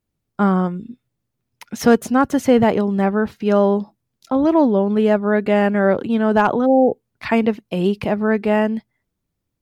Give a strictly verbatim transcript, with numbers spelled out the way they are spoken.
Um, so it's not to say that you'll never feel a little lonely ever again, or, you know, that little kind of ache ever again.